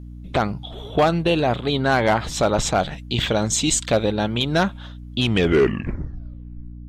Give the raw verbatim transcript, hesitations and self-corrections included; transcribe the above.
Están Juan de Larrinaga Salazar y Francisca de la Mina y Medel.